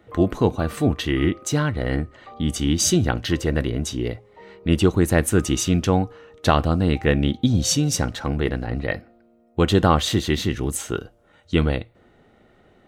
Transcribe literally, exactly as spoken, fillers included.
不破坏父职、家人以及信仰之间的连结，你就会在自己心中找到那个你一心想成为的男人。我知道事实是如此，因为